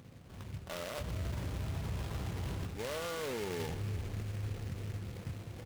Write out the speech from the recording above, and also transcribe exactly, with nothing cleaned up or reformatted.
Alright. Whoa.